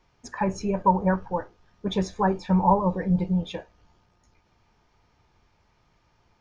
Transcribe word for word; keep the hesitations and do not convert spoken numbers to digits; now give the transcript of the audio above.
Kaisiepo Airport, which has flights from all over Indonesia.